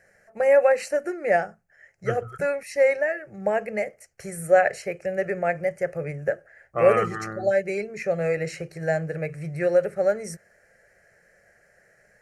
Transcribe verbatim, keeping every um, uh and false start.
Yapmaya başladım ya. Yaptığım şeyler magnet, pizza şeklinde bir magnet yapabildim. Bu arada hiç Aa, kolay değilmiş onu öyle şekillendirmek. Videoları falan